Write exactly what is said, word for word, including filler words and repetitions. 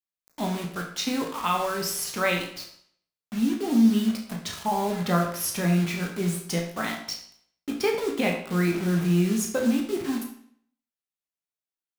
only for two hours straight, you will meet a tall, dark stranger is different. It didn't get great reviews, but maybe that's